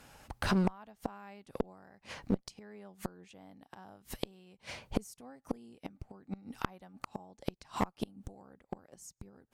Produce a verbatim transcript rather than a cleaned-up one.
commodified or material version of a historically important item called a talking board or a spirit